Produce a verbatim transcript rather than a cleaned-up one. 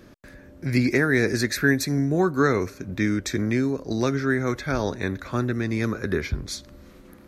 The area is experiencing more growth due to new luxury hotel and condominium additions.